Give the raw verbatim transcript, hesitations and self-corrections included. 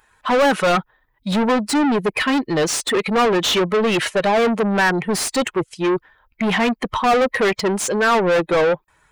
However, you will do me the kindness to acknowledge your belief that I am the man who stood with you behind the parlor curtains an hour ago.